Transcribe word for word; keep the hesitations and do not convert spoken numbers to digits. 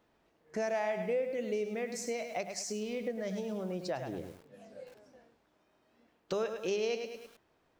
Credit limit से exceed नहीं होनी चाहिए। तो एक